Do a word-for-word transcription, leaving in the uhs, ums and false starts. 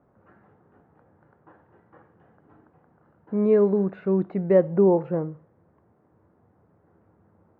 Не лучше у тебя должен.